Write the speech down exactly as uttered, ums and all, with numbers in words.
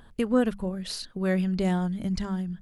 It would, of course, wear him down in time.